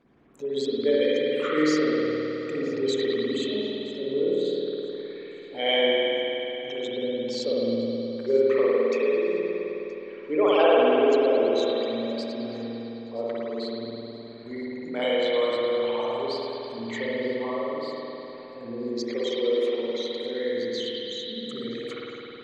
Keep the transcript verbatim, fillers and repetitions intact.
There's been an increase in, in distribution of news, and there's been some good productivity. We don't have a news published tonight, population. We manage our harvest and training harvest, and these coastal areas